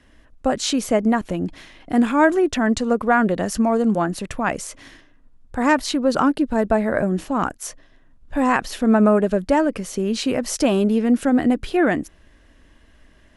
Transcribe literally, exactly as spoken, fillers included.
But she said nothing, and hardly turned to look round at us more than once or twice. Perhaps she was occupied by her own thoughts. Perhaps from a motive of delicacy she abstained even from an appearance